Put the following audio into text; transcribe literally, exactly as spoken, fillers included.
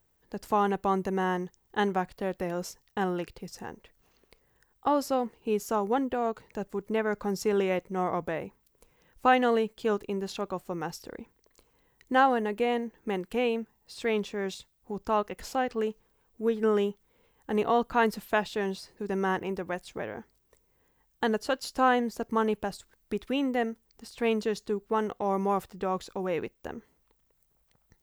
that fawned upon the man, and wagged their tails and licked his hand. Also, he saw one dog that would never conciliate nor obey, finally killed in the struggle for mastery. Now and again men came, strangers, who talked excitedly, wittingly, and in all kinds of fashions to the man in the wet sweater. And at such times that money passed between them, the strangers took one or more of the dogs away with them.